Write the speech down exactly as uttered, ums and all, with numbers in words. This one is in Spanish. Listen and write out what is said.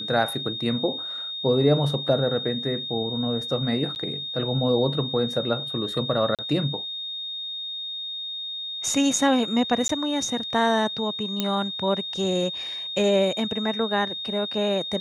tráfico, el tiempo, podríamos optar de repente por uno de estos medios que de algún modo u otro pueden ser la solución para ahorrar tiempo. Sí, sabes, me parece muy acertada tu opinión porque, eh, en primer lugar, creo que